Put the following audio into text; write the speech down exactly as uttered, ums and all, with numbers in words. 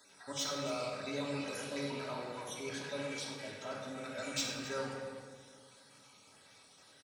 وإن شاء الله اليوم الاثنين أو في خلال الأسبوع القادم نستمر